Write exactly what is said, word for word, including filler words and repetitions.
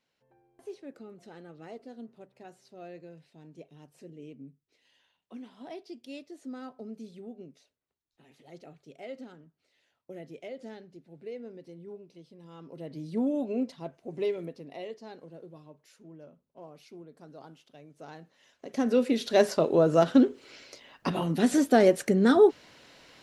Herzlich willkommen zu einer weiteren Podcast-Folge von Die Art zu leben. Und heute geht es mal um die Jugend, oder vielleicht auch die Eltern oder die Eltern, die Probleme mit den Jugendlichen haben oder die Jugend hat Probleme mit den Eltern oder überhaupt Schule. Oh, Schule kann so anstrengend sein, das kann so viel Stress verursachen. Aber um was es da jetzt genau